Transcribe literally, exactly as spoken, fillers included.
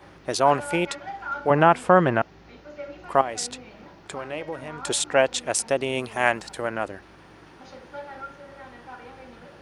His own feet were not firm enough for Christ to enable him to stretch a steadying hand to another.